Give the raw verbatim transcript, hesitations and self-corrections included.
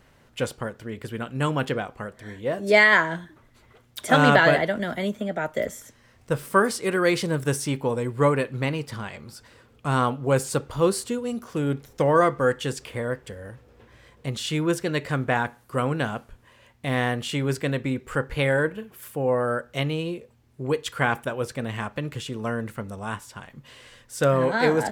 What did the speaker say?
just part three because we don't know much about part three yet. Yeah. Tell me about uh, it. I don't know anything about this. The first iteration of the sequel, they wrote it many times, um, was supposed to include Thora Birch's character, and she was going to come back grown up, and she was going to be prepared for any witchcraft that was going to happen because she learned from the last time. So ah, it was